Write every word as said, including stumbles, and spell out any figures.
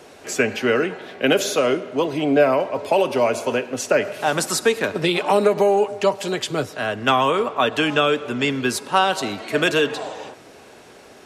Sanctuary, and if so, will he now apologise for that mistake? Uh, Mr Speaker. The Honourable Doctor Nick Smith. Uh, no, I do note the member's party committed